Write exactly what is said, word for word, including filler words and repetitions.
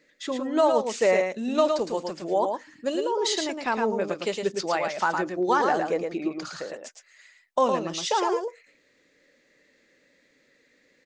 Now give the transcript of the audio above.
שהוא לא רוצה לא טובות עבורו, ולא משנה כמה הוא מבקש בצורה יפה וברורה לארגן פעילות אחרת. או למשל,